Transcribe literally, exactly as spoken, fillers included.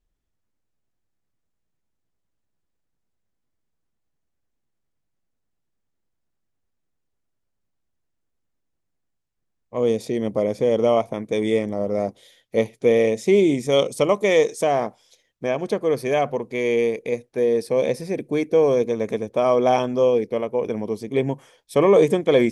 Oye, sí, me parece de verdad bastante bien, la verdad. Este, sí, so- solo que, o sea, me da mucha curiosidad porque este, so- ese circuito de que, de que te estaba hablando y toda la cosa del motociclismo, solo lo he visto en televisión.